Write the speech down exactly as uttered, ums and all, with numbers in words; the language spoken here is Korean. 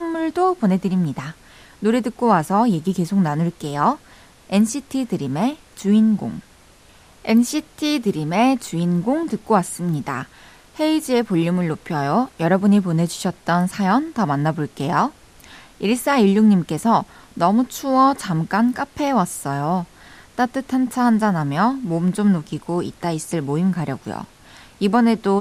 선물도 보내드립니다. 노래 듣고 와서 얘기 계속 나눌게요. 엔시티 드림의 주인공. 엔시티 드림의 주인공 듣고 왔습니다. 헤이지의 볼륨을 높여요. 여러분이 보내주셨던 사연 더 만나볼게요. 일사일육님께서 너무 추워 잠깐 카페에 왔어요. 따뜻한 차 한잔하며 몸 좀 녹이고 이따 있을 모임 가려고요. 이번에도